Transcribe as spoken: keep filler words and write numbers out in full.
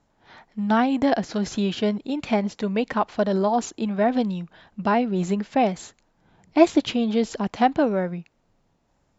Neither association intends to make up for the loss in revenue by raising fares, as the changes are temporary.